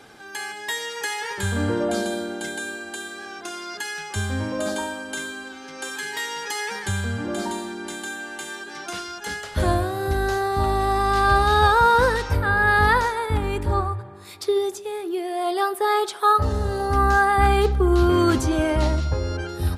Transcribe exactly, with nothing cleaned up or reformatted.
在窗外不见